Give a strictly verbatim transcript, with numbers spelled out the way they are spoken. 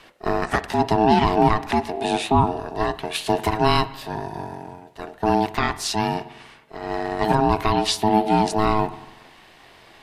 В открытом мире, не открытом, безусловно, да, то есть интернет, там, коммуникации, огромное количество людей знают